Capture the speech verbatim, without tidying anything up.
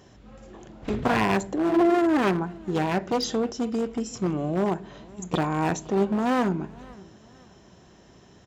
Здравствуй, мама, я пишу тебе письмо. Здравствуй, мама.